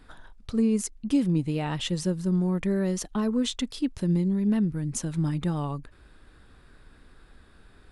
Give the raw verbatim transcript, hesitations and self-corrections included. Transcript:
Please give me the ashes of the mortar, as I wish to keep them in remembrance of my dog."